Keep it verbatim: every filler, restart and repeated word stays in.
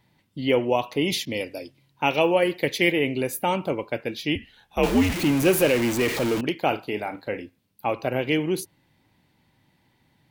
یو واقعي شمیر دی. هغه وایي که چیرې انګلستان ته وکتل شي هغوی پنځه زره ویزې په لومړي کال کې اعلان کړي او تر هغې وروسته